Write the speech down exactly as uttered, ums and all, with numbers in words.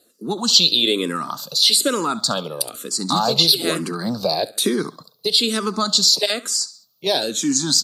What was she eating in her office? She spent a lot of time in her office. And do you I think was she had, wondering that, too. Did she have a bunch of snacks? Yeah, she was just